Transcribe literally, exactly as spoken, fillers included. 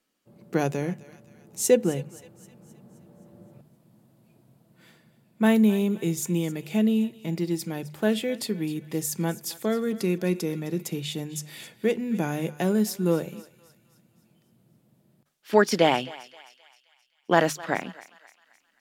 brother, sibling. My name is Nia McKenney, and it is my pleasure to read this month's Forward Day by Day Meditations written by Ellis Loy. For today, let us pray.